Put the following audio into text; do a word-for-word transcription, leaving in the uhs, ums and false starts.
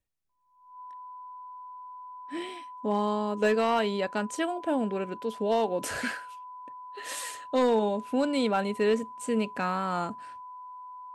와, 내가 이 약간 칠공팔공 노래를 또 좋아하거든. 어, 부모님이 많이 들으시니까